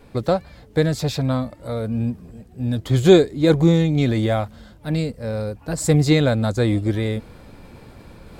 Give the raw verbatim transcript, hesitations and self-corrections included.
그러다 penetration 투즈 열군이야 아니 다 셈제라 나자 유그레